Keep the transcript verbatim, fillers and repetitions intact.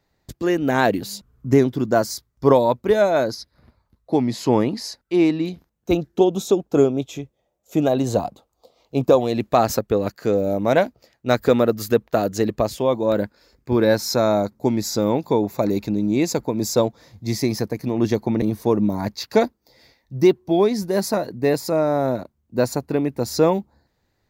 plenários dentro das próprias comissões, ele tem todo o seu trâmite finalizado. Então ele passa pela Câmara, na Câmara dos Deputados ele passou agora por essa comissão, que eu falei aqui no início, a Comissão de Ciência, Tecnologia, Comunicação e Informática. Depois dessa, dessa, dessa tramitação,